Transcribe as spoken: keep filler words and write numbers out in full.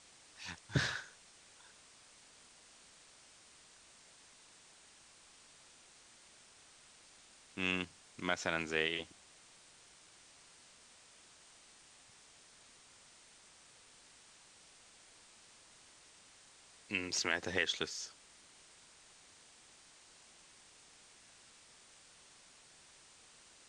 امم مثلا زي ايه؟ امم سمعتهاش لسه.